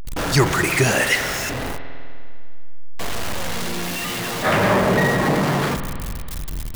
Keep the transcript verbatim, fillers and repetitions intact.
You're pretty good.